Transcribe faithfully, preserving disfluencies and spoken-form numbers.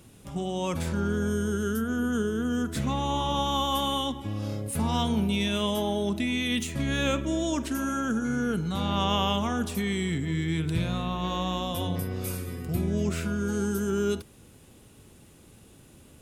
破池长，放牛的却不知哪儿去了。不是